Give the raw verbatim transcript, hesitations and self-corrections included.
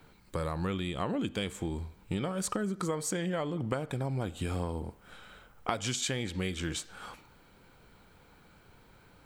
But I'm really, I'm really thankful. You know, it's crazy because I'm sitting here, I look back and I'm like, yo, I just changed majors.